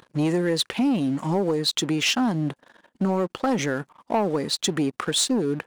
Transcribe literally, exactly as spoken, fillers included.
Neither is pain always to be shunned, nor pleasure always to be pursued.